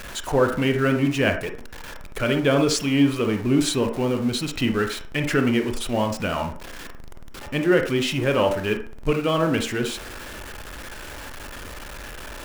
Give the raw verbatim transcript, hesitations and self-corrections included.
as Quark made her a new jacket, cutting down the sleeves of a blue silk one of Missus Tebrick's and trimming it with swan's down. And directly she had altered it, put it on her mistress,